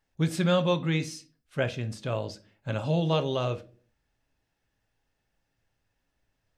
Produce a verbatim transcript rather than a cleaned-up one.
With some elbow grease, fresh installs, and a whole lot of love,